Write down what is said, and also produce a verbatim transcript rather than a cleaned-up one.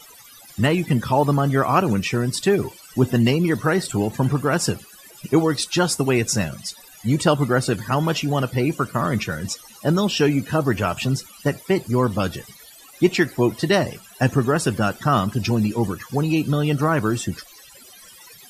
Now you can call them on your auto insurance too with the Name Your Price tool from Progressive. It works just the way it sounds. You tell Progressive how much you want to pay for car insurance, and they'll show you coverage options that fit your budget. Get your quote today at Progressive dot com to join the over twenty-eight million drivers who...